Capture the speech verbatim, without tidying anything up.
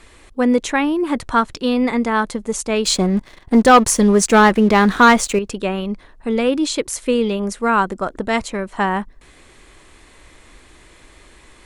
When the train had puffed in and out of the station, and Dobson was driving down High Street again, her ladyship's feelings rather got the better of her.